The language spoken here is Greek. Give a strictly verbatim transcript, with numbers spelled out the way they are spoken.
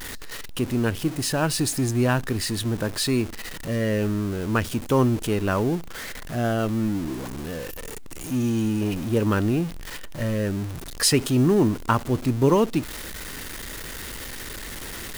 και την αρχή της άρσης της διάκρισης μεταξύ ε, μαχητών και λαού, ε, οι Γερμανοί ε, ξεκινούν από την πρώτη